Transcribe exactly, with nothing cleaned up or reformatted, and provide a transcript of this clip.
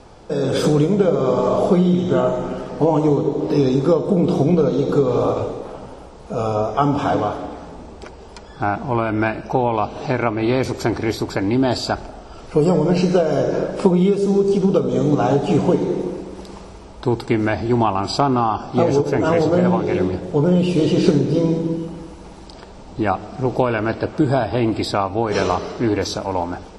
呃，属灵的会议里边，往往有有一个共同的一个呃安排吧。Olemme koolla Herramme Jeesuksen Kristuksen nimessä. 首先，我们是在奉耶稣基督的名来聚会。Tutkimme Jumalan sanaa, Jeesuksen Kristuksen evankeliumia. 我们学习圣经。Ja rukoilemme, että Pyhä Henki saa voidella yhdessäolomme.